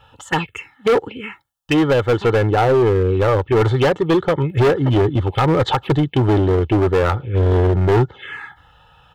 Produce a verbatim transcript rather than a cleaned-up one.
sagt. Jo, ja. Det er i hvert fald sådan, jeg, jeg oplever det. Så hjertelig velkommen her i, i programmet, og tak fordi du vil, du vil være øh, med.